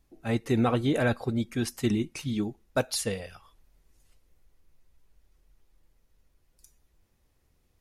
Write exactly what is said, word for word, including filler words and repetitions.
a été marié à la chroniqueuse télé Clio Batzer.